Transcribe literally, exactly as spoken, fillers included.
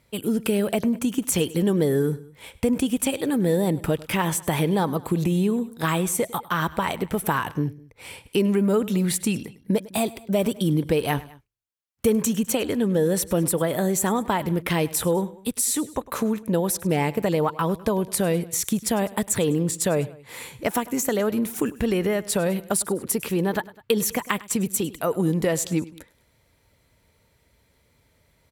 Udgave af Den Digitale Nomade. Den Digitale Nomade er en podcast, der handler om at kunne leve, rejse og arbejde på farten. En remote livsstil med alt, hvad det indebærer. Den Digitale Nomade er sponsoreret i samarbejde med Kaitro, et super coolt norsk mærke, der laver outdoor-tøj, skitøj og træningstøj. Ja, faktisk der laver de en fuld palette af tøj og sko til kvinder, der elsker aktivitet og udendørsliv.